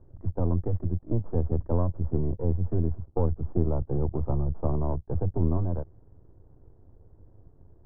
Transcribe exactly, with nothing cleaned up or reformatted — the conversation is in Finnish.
jolloin keskityt itseesi etkä lapsisi, niin ei se syyllisyys poistu sillä, että joku sanoo, että saa nauttia. Se tunne on edelleen.